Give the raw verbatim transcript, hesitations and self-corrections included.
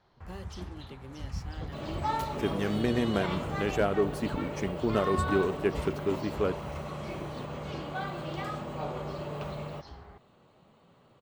Relativně minimem nežádoucích účinků na rozdíl od těch předchozích let.